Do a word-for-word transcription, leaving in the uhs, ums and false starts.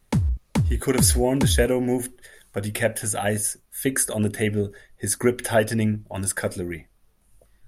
He could have sworn the shadow moved, but he kept his eyes fixed on the table, his grip tightening on his cutlery.